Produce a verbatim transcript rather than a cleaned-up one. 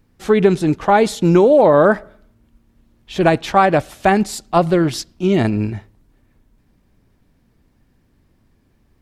freedoms in Christ, nor should I try to fence others in.